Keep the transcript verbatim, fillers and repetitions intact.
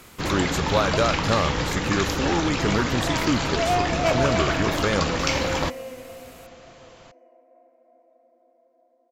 Food Supply dot com. Secure four-week emergency food kits for each member of your family.